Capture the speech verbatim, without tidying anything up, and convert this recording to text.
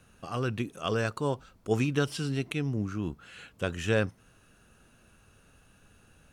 Ale, ale jako povídat se s někým můžu. Takže